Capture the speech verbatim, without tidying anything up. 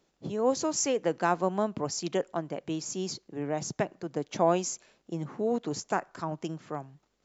He also said the government proceeded on that basis with respect to the choice in who to start counting from